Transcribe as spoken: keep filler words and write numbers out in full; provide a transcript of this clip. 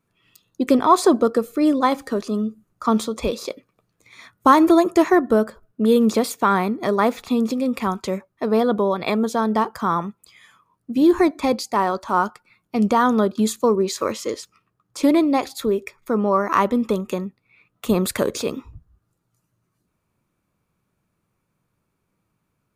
You can also book a free life coaching consultation. Find the link to her book, Meeting Just Fine, A Life-Changing Encounter, available on amazon dot com. View her TED-style talk and download useful resources. Tune in next week for more I've Been Thinking, Cam's Coaching.